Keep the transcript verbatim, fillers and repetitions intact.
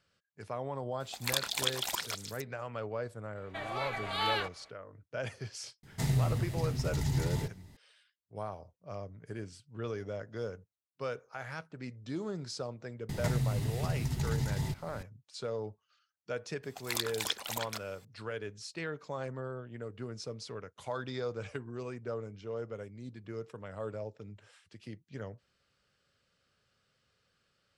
If I want to watch Netflix, and right now my wife and I are loving Yellowstone. That is, a lot of people have said it's good, and wow, um, it is really that good. But I have to be doing something to better my life during that time. So that typically is I'm on the dreaded stair climber, you know, doing some sort of cardio that I really don't enjoy, but I need to do it for my heart health and to keep, you know,